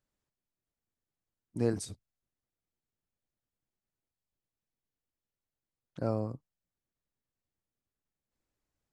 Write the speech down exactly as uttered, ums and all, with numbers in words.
نيلسون. اه.